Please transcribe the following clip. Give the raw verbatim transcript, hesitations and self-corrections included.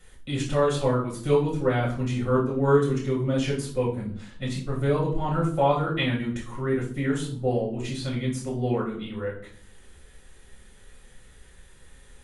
Ishtar's heart was filled with wrath when she heard the words which Gilgamesh had spoken, and she prevailed upon her father Anu to create a fierce bull which she sent against the Lord of Erech.